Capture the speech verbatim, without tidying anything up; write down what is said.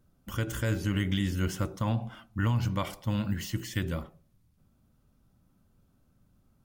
Prêtresse de l'église de Satan, Blanche Barton lui succéda.